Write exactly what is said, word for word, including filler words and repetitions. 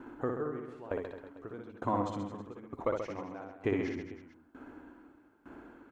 Her hurried flight prevented Constance from putting the question on that occasion.